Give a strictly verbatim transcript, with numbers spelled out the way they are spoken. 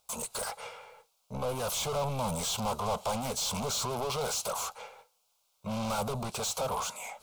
но я все равно не смогла понять смысл его жестов. Надо быть осторожнее.